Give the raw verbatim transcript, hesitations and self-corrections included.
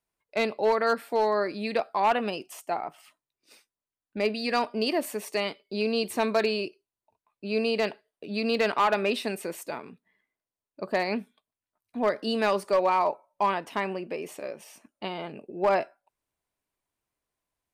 in order for you to automate stuff. Maybe you don't need an assistant. You need somebody, you need an, you need an automation system, okay? Where emails go out on a timely basis. And what